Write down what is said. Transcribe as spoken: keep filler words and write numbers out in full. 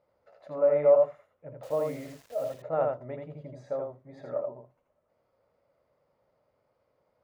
to lay off employees at the plant, making himself miserable.